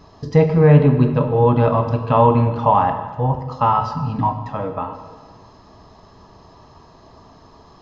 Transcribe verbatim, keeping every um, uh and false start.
It was decorated with the Order of the Golden Kite, fourth class in October.